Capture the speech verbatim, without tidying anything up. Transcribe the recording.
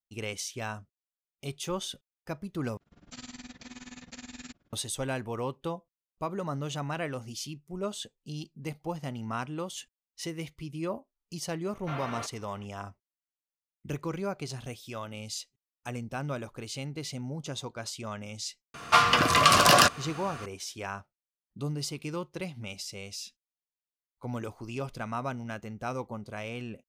Grecia. Hechos, capítulo. Cuando cesó el alboroto, Pablo mandó llamar a los discípulos y, después de animarlos, se despidió y salió rumbo a Macedonia. Recorrió aquellas regiones, alentando a los creyentes en muchas ocasiones. Llegó a Grecia, donde se quedó tres meses. Como los judíos tramaban un atentado contra él